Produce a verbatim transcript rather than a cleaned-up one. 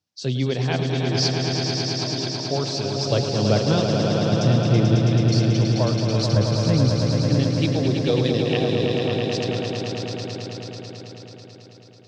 So you would have these courses like Camelback Mountain, ten K weekend in Central Park, those types of things, and then people would go in and add